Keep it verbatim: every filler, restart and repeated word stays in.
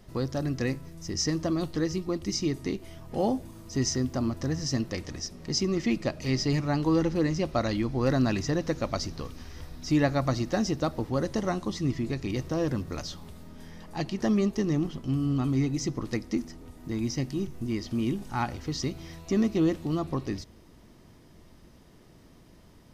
Puede estar entre sesenta menos trescientos cincuenta y siete o sesenta más tres, sesenta y tres. ¿Qué significa? Ese es el rango de referencia para yo poder analizar este capacitor. Si la capacitancia está por fuera de este rango, significa que ya está de reemplazo. Aquí también tenemos una medida que dice Protected, le dice aquí diez mil A F C, tiene que ver con una protección